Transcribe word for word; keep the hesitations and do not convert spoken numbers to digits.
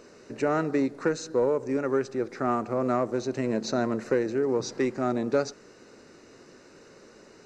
John B. Crispo of the University of Toronto, now visiting at Simon Fraser, will speak on industrial